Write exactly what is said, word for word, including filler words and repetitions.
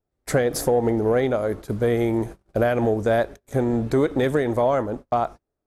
transforming the merino to being an animal that can do it in every environment, but